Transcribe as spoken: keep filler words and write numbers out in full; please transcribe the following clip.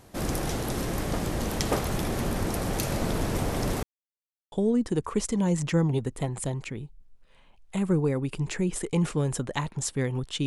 Wholly to the Christianized Germany of the tenth century, everywhere we can trace the influence of the atmosphere in which she